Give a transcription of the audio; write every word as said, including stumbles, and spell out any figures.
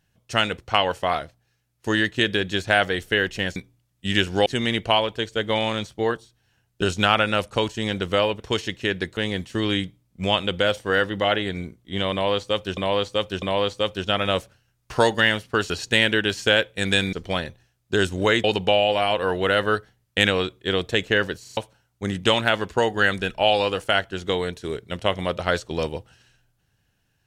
trying to power five. For your kid to just have a fair chance, you just roll too many politics that go on in sports. There's not enough coaching and development, push a kid to cling and truly wanting the best for everybody, and you know, and all this stuff. There's all this stuff. There's all this stuff. There's not enough programs per se. Standard is set, and then the plan. There's way to pull the ball out or whatever, and it'll it'll take care of itself. When you don't have a program, then all other factors go into it. And I'm talking about the high school level.